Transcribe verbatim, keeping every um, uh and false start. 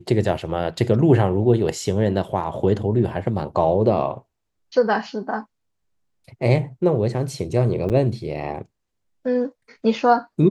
这个叫什么？这个路上如果有行人的话，回头率还是蛮高的。是的，是的。哎，那我想请教你个问题，哎，嗯，你说。